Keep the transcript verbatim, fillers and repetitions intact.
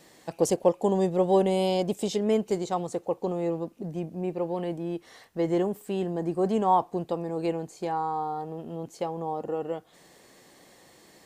Ecco, se qualcuno mi propone, difficilmente diciamo se qualcuno mi, pro- di- mi propone di vedere un film, dico di no, appunto a meno che non sia, non non sia un horror.